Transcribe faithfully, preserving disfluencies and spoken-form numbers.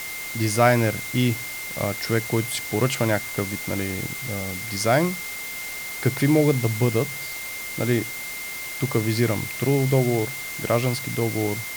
дизайнер и а, човек, който си поръчва някакъв вид, нали, а, дизайн, какви могат да бъдат, нали, тук визирам трудов договор, граждански договор,